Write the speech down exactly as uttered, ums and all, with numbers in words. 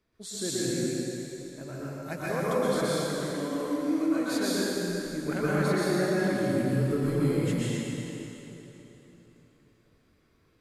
city. And I, I thought to myself, when I said, when I said that,